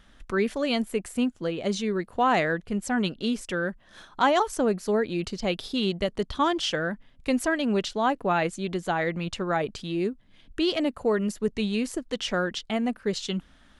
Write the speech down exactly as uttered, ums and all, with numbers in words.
briefly and succinctly as you required concerning Easter, I also exhort you to take heed that the tonsure, concerning which likewise you desired me to write to you, be in accordance with the use of the Church and the Christian.